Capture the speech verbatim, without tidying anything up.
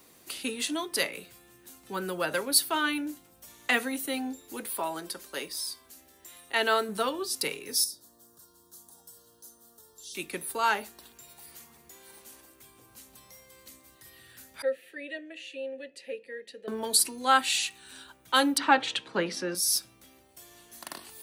occasional day, when the weather was fine, everything would fall into place. And on those days, she could fly. Her Freedom Machine would take her to the most lush, untouched places.